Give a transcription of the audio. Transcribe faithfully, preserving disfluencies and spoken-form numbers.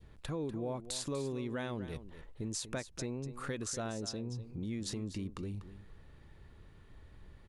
Toad walked slowly round it, inspecting, criticizing, musing deeply.